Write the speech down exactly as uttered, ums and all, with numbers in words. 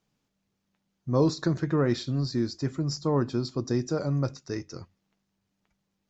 Most configurations use different storages for data and metadata.